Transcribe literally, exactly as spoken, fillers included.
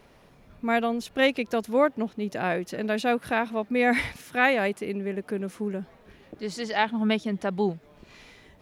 Maar dan spreek ik dat woord nog niet uit. En daar zou ik graag wat meer vrijheid in willen kunnen voelen. Dus het is eigenlijk nog een beetje een taboe?